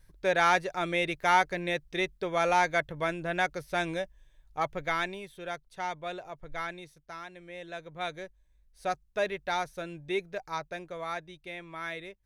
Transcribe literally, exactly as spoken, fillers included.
संयुक्त राज्य अमेरिकाक नेतृत्ववला गठबन्धनक सङ्ग अफगानी सुरक्षा बल अफगानिस्तानमे लगभग सत्तरिटा संदिग्ध आतङ्कवादीकेँ मारि